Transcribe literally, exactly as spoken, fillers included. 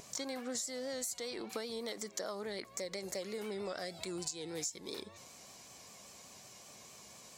Sini berusaha sedaya upaya nak tutup aurat. Kadang-kadang memang ada ujian macam ni.